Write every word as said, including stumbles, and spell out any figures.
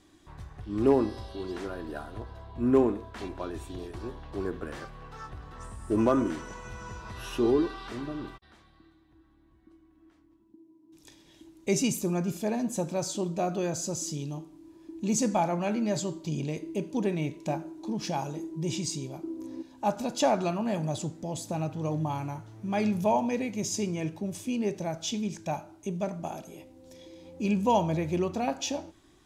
non un israeliano, non un palestinese, un ebreo, un bambino, solo un bambino. Esiste una differenza tra soldato e assassino. Li separa una linea sottile, eppure netta, cruciale, decisiva. A tracciarla non è una supposta natura umana, ma il vomere che segna il confine tra civiltà e barbarie. Il vomere che lo traccia